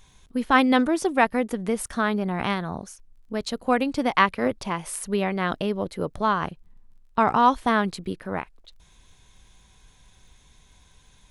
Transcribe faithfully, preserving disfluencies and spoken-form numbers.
We find numbers of records of this kind in our annals, which, according to the accurate tests we are now able to apply, are all found to be correct.